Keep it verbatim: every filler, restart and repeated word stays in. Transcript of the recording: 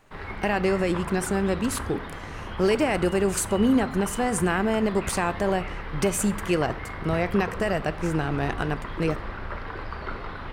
Radio Vejvík na svém webísku. Lidé dovedou vzpomínat na své známé nebo přátele desítky let. No jak na které taky známé a na, jak